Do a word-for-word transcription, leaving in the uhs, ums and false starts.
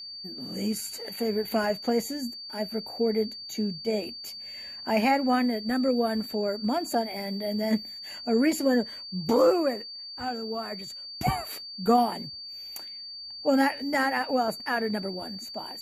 Least favorite five places I've recorded to date. I had one at number one for months on end, and then a recent one blew it out of the water, just poof, gone. Well, not, not, well, out of number one spots.